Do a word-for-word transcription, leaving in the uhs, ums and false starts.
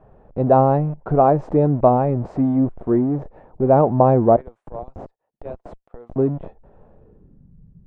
And I, could I stand by and see you freeze, without my right of frost, death's privilege?